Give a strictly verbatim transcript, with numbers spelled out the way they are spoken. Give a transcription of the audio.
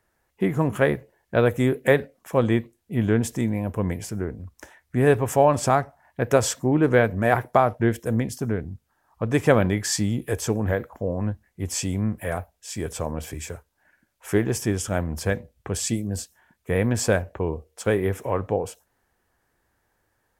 Helt konkret er der givet alt for lidt i lønstigninger på mindstelønnen. Vi havde på forhånd sagt, at der skulle være et mærkbart løft af mindstelønnen, og det kan man ikke sige, at to komma fem kroner i timen er, siger Thomas Fischer. Fællestillidsrepræsentant på Siemens Gamesa på tre F Aalborgs